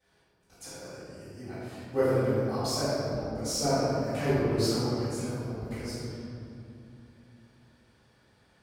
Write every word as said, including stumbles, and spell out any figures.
to, you know, whether they've been upset or not, but certainly they're capable of scoring against Liverpool because